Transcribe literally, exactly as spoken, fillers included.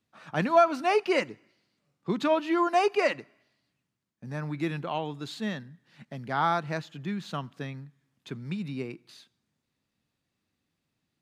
I knew I was naked. Who told you you were naked? And then we get into all of the sin, and God has to do something to mediate